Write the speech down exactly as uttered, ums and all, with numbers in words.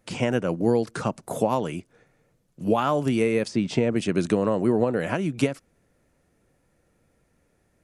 Canada World Cup quali while the A F C Championship is going on. We were wondering, how do you get